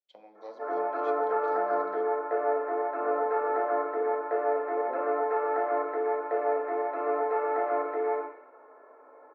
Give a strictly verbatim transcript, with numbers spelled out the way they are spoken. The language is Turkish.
Tamam, gazmayalım da şimdi planlayalım.